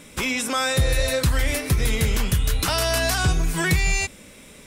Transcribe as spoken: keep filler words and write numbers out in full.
He's my everything.